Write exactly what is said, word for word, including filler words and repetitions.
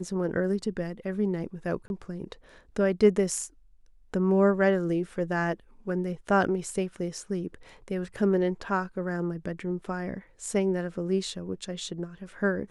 and went early to bed every night without complaint, though I did this the more readily for that, when they thought me safely asleep, they would come in and talk around my bedroom fire, saying that of Alicia which I should not have heard,